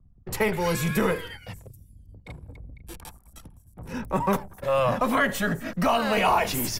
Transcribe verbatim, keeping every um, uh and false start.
table as you do it. Uh, Avert your godly eyes!